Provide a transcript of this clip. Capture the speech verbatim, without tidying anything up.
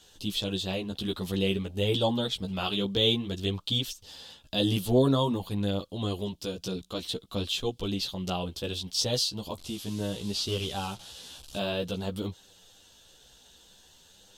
zouden zijn. Natuurlijk een verleden met Nederlanders, met Mario Been, met Wim Kieft. Uh, Livorno, nog in de, om en rond het Calcio- Calciopoli-schandaal in tweeduizend zes, nog actief in, uh, in de Serie A. Uh, dan hebben we een